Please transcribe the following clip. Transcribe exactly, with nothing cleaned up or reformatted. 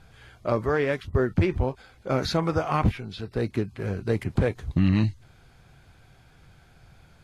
uh, very expert people uh, some of the options that they could uh, they could pick. Mm-hmm.